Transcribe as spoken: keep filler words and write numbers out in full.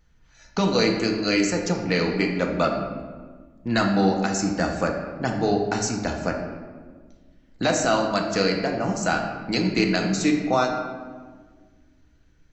Có người từ người ra trong lều miệng lẩm bẩm: Nam mô A Di Đà Phật, Nam mô A Di Đà Phật. Lát sau mặt trời đã ló dạng, những tia nắng xuyên qua